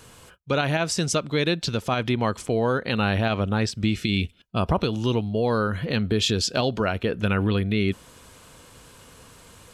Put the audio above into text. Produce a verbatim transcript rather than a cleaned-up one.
But I have since upgraded to the five D Mark four, and I have a nice beefy, uh, probably a little more ambitious L bracket than I really need.